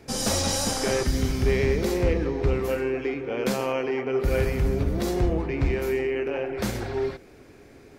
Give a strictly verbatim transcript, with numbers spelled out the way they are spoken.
കരിന്തേളുകൾ വള്ളി കരാളികൾ കരിമൂടിയ വേട